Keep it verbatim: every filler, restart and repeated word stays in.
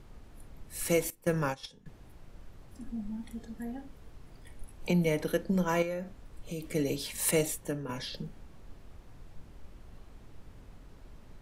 Feste Maschen. In der dritten Reihe häkle ich feste Maschen.